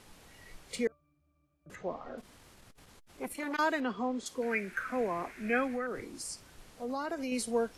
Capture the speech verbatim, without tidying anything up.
to your repertoire. If you're not in a homeschooling co-op, no worries. A lot of these work